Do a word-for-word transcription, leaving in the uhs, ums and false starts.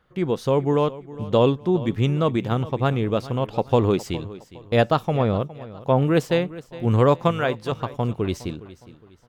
পৰৱৰ্তী বছৰবোৰত দলটো বিভিন্ন বিধানসভা নিৰ্বাচনত সফল হৈছিল। এটা সময়ত কংগ্ৰেছে পোন্ধৰখন ৰাজ্য শাসন কৰিছিল।